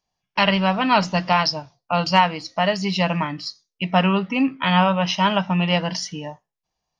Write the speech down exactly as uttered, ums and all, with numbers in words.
Arribaven els de casa, els avis, pares i germans, i per últim anava baixant la família Garcia.